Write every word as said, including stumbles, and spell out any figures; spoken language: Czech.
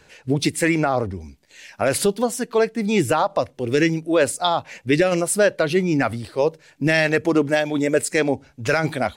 vůči celým národům. Ale sotva se kolektivní západ pod vedením U S A vydal na své tažení na východ, ne nepodobnému německému Dranknach